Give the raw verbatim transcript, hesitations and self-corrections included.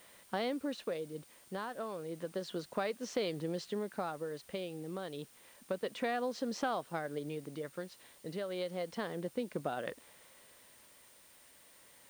I am persuaded not only that this was quite the same to Mister Micawber as paying the money, but that Traddles himself hardly knew the difference until he had had time to think about it.